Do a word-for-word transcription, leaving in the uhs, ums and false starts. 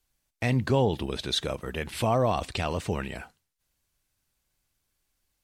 and gold was discovered in far-off California.